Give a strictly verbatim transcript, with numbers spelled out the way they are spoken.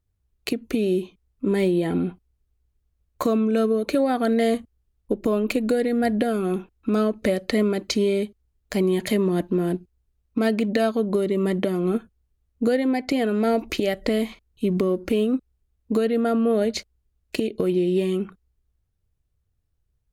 ki pii ma iyamo. Kom lobo ki wokone opong ki godi madongo ma opete ma tye ka nyike motmot ma gidoko godi madongo, godi matino ma opyete i bor piny, godi mamoc ki oyeyeng.